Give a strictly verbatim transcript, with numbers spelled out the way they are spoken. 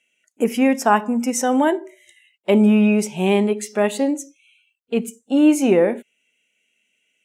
If you're talking to someone and you use hand expressions, it's easier